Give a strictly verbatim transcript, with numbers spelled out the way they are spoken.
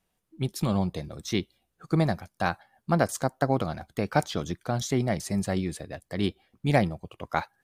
みっつの論点のうち含めなかったまだ使ったことがなくて価値を実感していない潜在ユーザーであったり、未来のこととか